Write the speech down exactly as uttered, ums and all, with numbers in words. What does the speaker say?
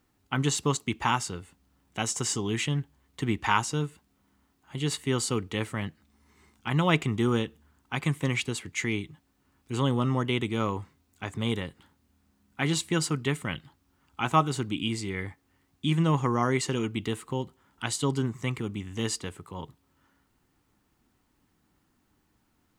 I'm just supposed to be passive. That's the solution? To be passive? I just feel so different. I know I can do it. I can finish this retreat. There's only one more day to go. I've made it. I just feel so different. I thought this would be easier. Even though Harari said it would be difficult, I still didn't think it would be this difficult.